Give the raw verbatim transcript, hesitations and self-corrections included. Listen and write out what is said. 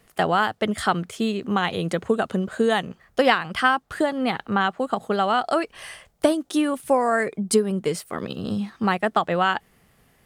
แต่ว่าเป็นคำที่มาเองจะพูดกับเพื่อนๆตัวอย่างถ้าเพื่อนเนี่ยมาพูดขอบคุณเราว่าเอ้ย thank you for doing this for me มายก็ตอบไปว่า